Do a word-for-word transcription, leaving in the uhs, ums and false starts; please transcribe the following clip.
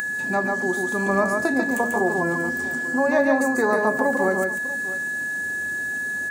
на вкус. Думаю, настанет, попробую. Но я не успела попробовать.